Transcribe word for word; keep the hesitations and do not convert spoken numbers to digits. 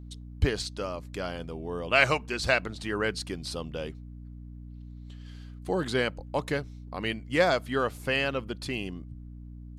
pissed off guy in the world. I hope this happens to your Redskins someday. For example, okay, I mean, yeah, if you're a fan of the team,